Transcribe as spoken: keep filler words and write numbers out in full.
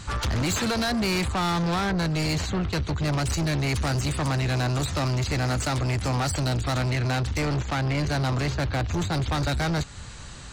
Nisy olana ny fahamoahana ny solika tokony hamatsiana ny mpanjifa manerana ny nosy tamin'ny fiainana tsambony eto Masina ny faran'ny herinandro teo ny fanenjana amin'ny resaka trosa ny fanjakana